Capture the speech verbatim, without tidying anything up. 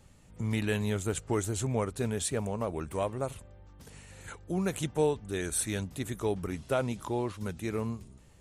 Milenios después de su muerte, Nesciamón ha vuelto a hablar. Un equipo de científicos británicos metieron